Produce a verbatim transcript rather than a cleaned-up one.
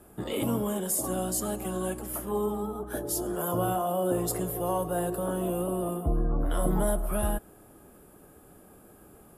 Even when the stars acting like a fool, somehow I always can fall back on you. Know my pride.